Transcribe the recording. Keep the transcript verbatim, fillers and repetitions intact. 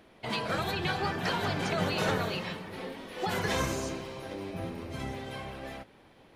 Early? No, we're going to be early. What's the